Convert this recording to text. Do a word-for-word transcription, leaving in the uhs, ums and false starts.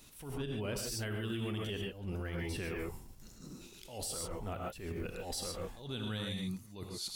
Forbidden West, and I really want to get Elden Ring too. Also, not two, but also. Elden Ring looks